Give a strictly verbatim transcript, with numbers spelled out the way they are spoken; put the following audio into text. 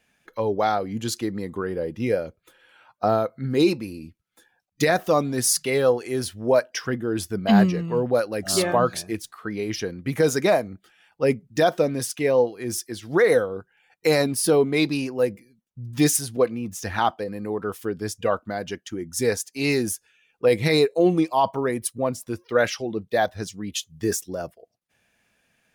oh, wow, you just gave me a great idea. Uh, maybe death on this scale is what triggers the magic mm. or what like oh, sparks okay. its creation. Because again, like death on this scale is, is rare. And so maybe like this is what needs to happen in order for this dark magic to exist is like, hey, it only operates once the threshold of death has reached this level.